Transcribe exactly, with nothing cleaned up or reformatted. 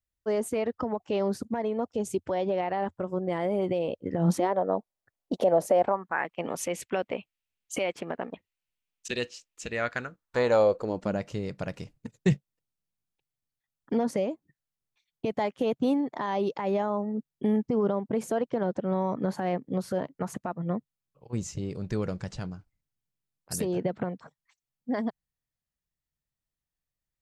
puede ser como que un submarino que sí pueda llegar a las profundidades de, de los océanos, ¿no? Y que no se rompa, que no se explote. Sería chimba también. Sería, ch- sería bacano, pero como para qué, ¿para qué? No sé, ¿qué tal que Tin hay, haya un, un tiburón prehistórico que nosotros no, no sabemos, no, se- no sepamos, ¿no? Uy, sí, un tiburón cachama, la Sí, neta. de pronto.